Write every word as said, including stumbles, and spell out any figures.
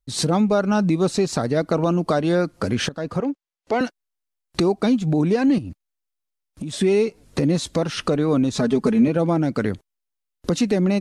વિશ્રામવારના દિવસે સાજા કરવાનું કાર્ય કરી શકાય ખરું? પણ તેઓ કંઈ જ બોલ્યા નહીં. ઈસુએ તેને સ્પર્શ કર્યો અને સાજો કરીને રવાના કર્યો. પછી તેમણે